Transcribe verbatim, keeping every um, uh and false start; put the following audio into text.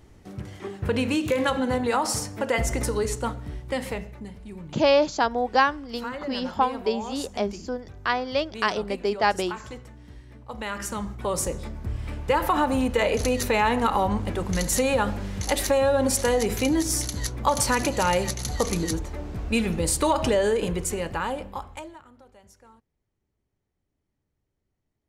Fordi vi genåbner nemlig også for danske turister den femtende juni. K. Shanmugam, Lim Kui Hong Daisy and Sun Ailing are in the database. Opmærksom på os selv. Derfor har vi i dag bedt færinger om at dokumentere, at Færøerne stadig findes, og takke dig på billedet. Vi vil med stor glæde invitere dig og alle